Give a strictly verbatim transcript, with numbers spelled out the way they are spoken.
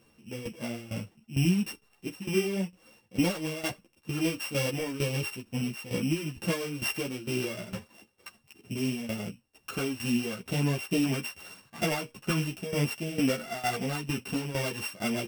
that uh, nude, if you will, and that way, because it looks uh, more realistic when it's uh, nude colors instead of the uh, the uh, crazy uh, camo scheme, which I like the crazy camo scheme, but uh, when I do camo, I just I like